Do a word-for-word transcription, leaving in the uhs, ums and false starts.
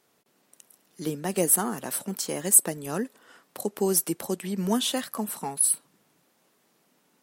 Les magasins à la frontière espagnole proposent des produits moins chers qu'en France.